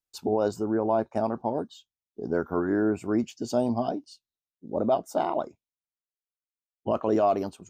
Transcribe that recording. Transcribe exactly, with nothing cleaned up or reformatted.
as the real-life counterparts? Did their careers reach the same heights? What about Sally? Luckily, audience was